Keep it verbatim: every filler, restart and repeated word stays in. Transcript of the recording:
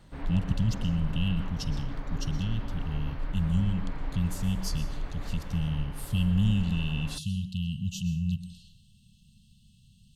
Вот потому что реально куча дат, куча дат, э, имен, концепций, каких-то фамилий, и все это очень